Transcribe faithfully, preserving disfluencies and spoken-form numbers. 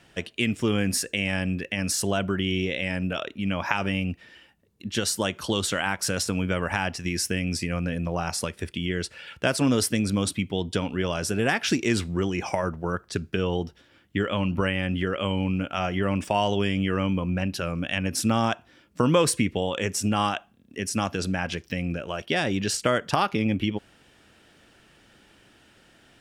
like influence and and celebrity and, uh, you know, having just like closer access than we've ever had to these things, you know, in the in the last like fifty years. That's one of those things most people don't realize, that it actually is really hard work to build your own brand, your own uh, your own following, your own momentum. And it's not, for most people, it's not it's not this magic thing that like, yeah, you just start talking and people.